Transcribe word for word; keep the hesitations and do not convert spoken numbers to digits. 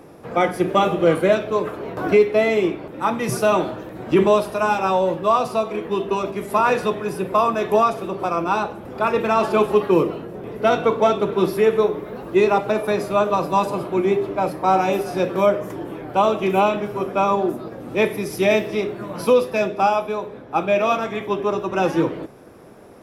participando do evento, que tem a missão de mostrar ao nosso agricultor que faz o principal negócio do Paraná, calibrar o seu futuro, tanto quanto possível, ir aperfeiçoando as nossas políticas para esse setor tão dinâmico, tão eficiente, sustentável, a melhor agricultura do Brasil.